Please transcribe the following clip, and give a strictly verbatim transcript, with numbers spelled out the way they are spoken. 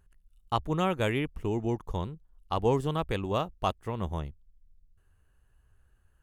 আপোনাৰ গাড়ীৰ ফ্লোৰবোৰ্ডখন আৱৰ্জনা পেলোৱা পাত্ৰ নহয়।